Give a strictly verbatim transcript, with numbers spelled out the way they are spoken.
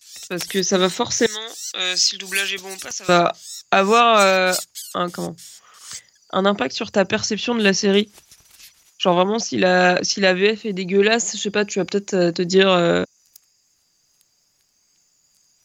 Parce que ça va forcément, euh, si le doublage est bon ou pas, ça va avoir euh, un, comment, un impact sur ta perception de la série. Genre vraiment, si la, si la V F est dégueulasse, je sais pas, tu vas peut-être te dire... Euh,